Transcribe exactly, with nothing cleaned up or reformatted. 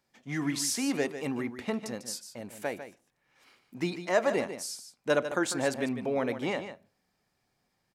You receive it in repentance and faith. The evidence that a person has been born again